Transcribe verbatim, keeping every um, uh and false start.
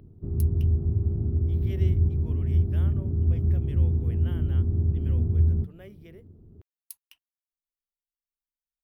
igĩrĩ igũrũ rĩa ithano maita mĩrongo ĩnana nĩ mĩrongo ĩtatũ na igĩrĩ.